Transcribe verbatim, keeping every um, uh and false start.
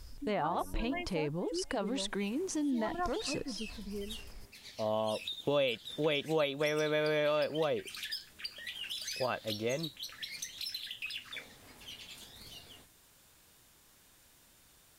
They all paint tables, cover screens, and net purses. Uh, wait, wait, wait, wait, wait, wait, wait, wait, wait. What, again?